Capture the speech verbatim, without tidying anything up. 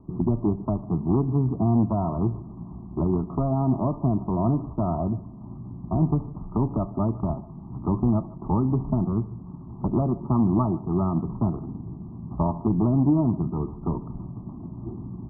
To get the effects of ridges and valleys, lay your crayon or pencil on its side and just stroke up like that, stroking up toward the center, but let it come light around the center. Softly blend the ends of those strokes.